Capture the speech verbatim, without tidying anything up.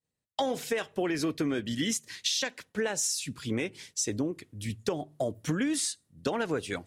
Enfer pour les automobilistes. Chaque place supprimée, c'est donc du temps en plus dans la voiture.